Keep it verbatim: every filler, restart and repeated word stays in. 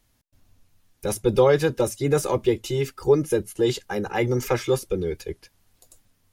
Das bedeutet, dass jedes Objektiv grundsätzlich einen eigenen Verschluss benötigt.